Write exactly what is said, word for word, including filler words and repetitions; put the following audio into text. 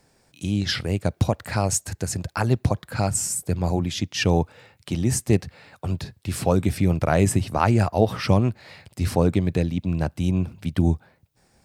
E schräger Podcast. Das sind alle Podcasts der Maholi Shit Show gelistet und die Folge vierunddreißig war ja auch schon die Folge mit der lieben Nadine, wie du